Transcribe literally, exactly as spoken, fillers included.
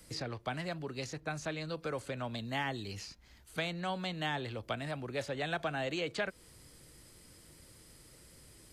Los panes de hamburguesa están saliendo pero fenomenales, fenomenales los panes de hamburguesa. Ya en la panadería echar